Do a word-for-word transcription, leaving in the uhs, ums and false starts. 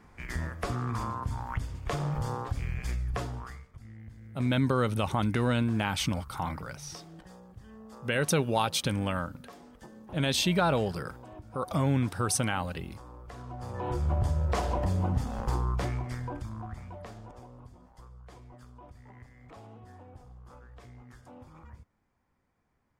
A member of the Honduran National Congress. Berta watched and learned, and as she got older, her own personality.